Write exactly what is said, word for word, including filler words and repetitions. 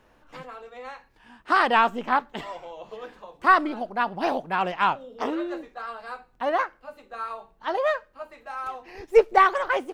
ห้าดาวเลยไหมฮะห้าดาวสิครับโอ้โหถ้ามีหกดาวผมให้หกดาวเลยอ้าวถ้าสิบดาวเหรอครับอะไรนะถ้าสิบดาวอะไรนะถ้าสิบดาวสิบดาวก็ต้องให้